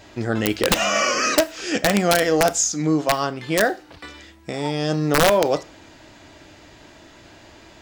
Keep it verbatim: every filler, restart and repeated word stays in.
her naked. Anyway, let's move on here. And, whoa, what's